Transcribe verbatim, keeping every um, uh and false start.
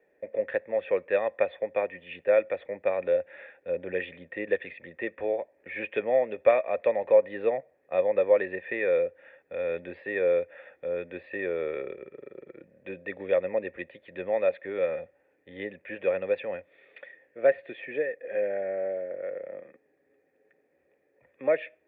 concrètement sur le terrain passeront par du digital, passeront par de, de l'agilité, de la flexibilité pour justement ne pas attendre encore dix ans avant d'avoir les effets euh, euh, de ces, euh, de ces euh, de, des gouvernements, des politiques qui demandent à ce qu'il euh, y ait le plus de rénovation. Ouais. Vaste sujet. Euh... Moi, je